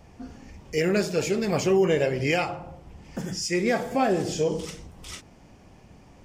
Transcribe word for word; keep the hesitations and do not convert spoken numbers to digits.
en una situación de mayor vulnerabilidad. Sería falso